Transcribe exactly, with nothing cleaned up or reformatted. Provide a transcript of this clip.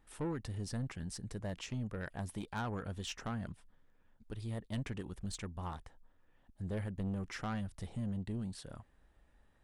forward to his entrance into that chamber as the hour of his triumph, but he had entered it with Mister Bott, and there had been no triumph to him in doing so.